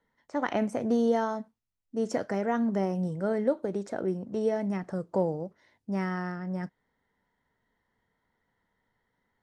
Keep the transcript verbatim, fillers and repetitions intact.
Chắc là em sẽ đi, ơ, đi chợ Cái Răng về nghỉ ngơi lúc, rồi đi chợ Bình đi, ơ, nhà thờ cổ, nhà nhà